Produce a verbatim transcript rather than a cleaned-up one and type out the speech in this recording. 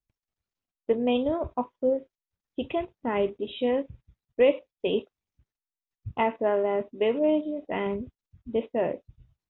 The menu offers chicken side dishes, breadsticks, as well as beverages and desserts.